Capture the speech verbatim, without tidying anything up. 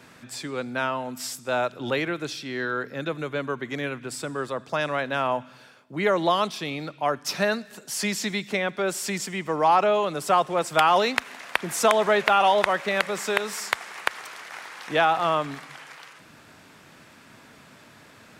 to announce that later this year, end of November, beginning of December is our plan right now. We are launching our tenth C C V campus, C C V Verrado in the Southwest Valley. You can celebrate that, all of our campuses. Yeah, um,